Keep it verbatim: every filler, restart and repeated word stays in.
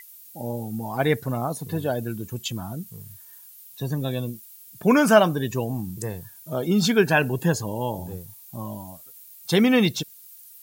어, 뭐 알이에프나 서태지 음. 아이들도 좋지만 음. 제 생각에는 보는 사람들이 좀 네. 어, 인식을 잘 못해서 네. 어, 재미는 있지